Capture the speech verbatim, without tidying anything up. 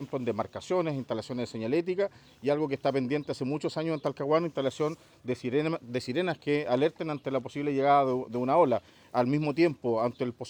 en demarcaciones, instalaciones de señalética y algo que está pendiente hace muchos años en Talcahuano, instalación de, sirena, de sirenas que alerten ante la posible llegada de, de una ola. Al mismo tiempo, ante el posible